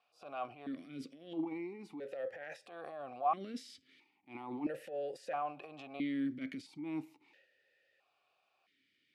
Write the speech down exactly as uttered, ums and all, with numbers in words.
And I'm here, as always, with our pastor, Aaron Wallace, and our wonderful sound engineer, Becca Smith.